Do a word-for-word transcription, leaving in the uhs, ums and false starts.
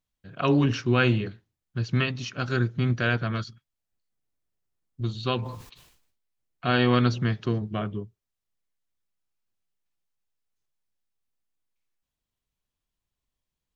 أول شوية، ما سمعتش آخر اتنين تلاتة مثلا. بالظبط. أيوة أنا سمعتهم بعده.